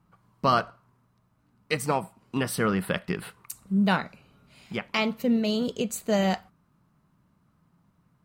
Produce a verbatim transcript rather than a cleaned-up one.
but it's not necessarily effective. No. Yeah. And for me, it's the